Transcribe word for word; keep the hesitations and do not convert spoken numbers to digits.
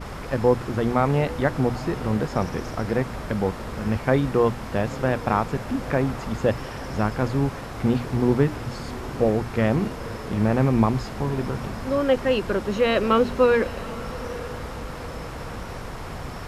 Abbott, zajímá mě, jak moc si Ron DeSantis a Greg Abbott nechají do té své práce týkající se zákazu knih mluvit spolkem jménem Moms for Liberty. No nechají, protože Moms for